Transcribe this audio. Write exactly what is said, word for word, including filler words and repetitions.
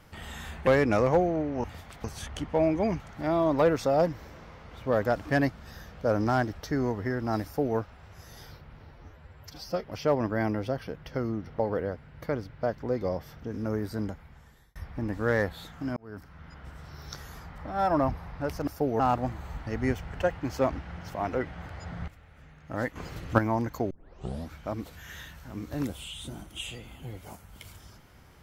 Wait, another hole. Let's keep on going. Now on the later side, that's where I got the penny. Got a ninety-two over here, ninety-four. Stuck my shovel in the ground. There's actually a toad ball right there. I cut his back leg off. Didn't know he was in the in the grass. You know, weird. I don't know. That's a four. Odd one. Maybe it's protecting something. Let's find out. All right, bring on the cord. I'm I'm in the sunshade. There you go.